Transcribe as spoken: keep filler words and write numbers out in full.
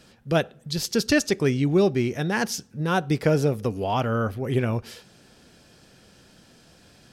But just statistically, you will be. And that's not because of the water, you know.